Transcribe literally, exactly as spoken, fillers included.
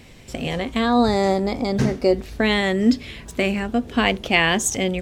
Anna Allen and her good friend. They have a podcast, and you're